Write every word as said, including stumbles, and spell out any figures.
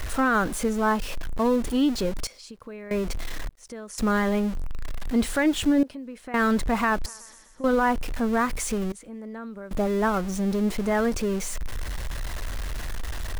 France is like old Egypt, she queried, still smiling, and Frenchmen can be found, perhaps, who are like Araxes in the number of their loves and infidelities.